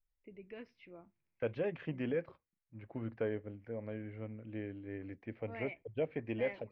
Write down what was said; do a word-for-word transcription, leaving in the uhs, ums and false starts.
C'était des gosses, tu vois. T'as déjà écrit des lettres? Du coup, vu que t'avais, on a eu jeune, les, les, les téléphones jeunes, Ouais. t'as déjà fait des lettres à Ben,